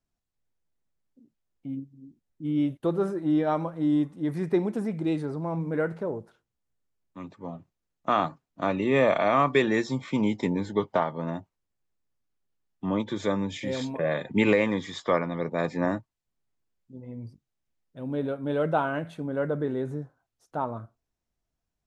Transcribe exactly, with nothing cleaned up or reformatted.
E, e todas e, a, e, e eu visitei muitas igrejas, uma melhor do que a outra. Muito bom. Ah, ali é, é uma beleza infinita, inesgotável, né? Muitos anos de, É uma é, milênios de história, na verdade, né? é o melhor, melhor da arte, o melhor da beleza está lá.